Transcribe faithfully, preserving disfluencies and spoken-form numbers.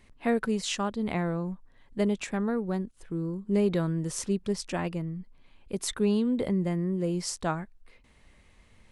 Heracles shot an arrow. Then a tremor went through Ladon, the sleepless dragon. It screamed and then lay stark.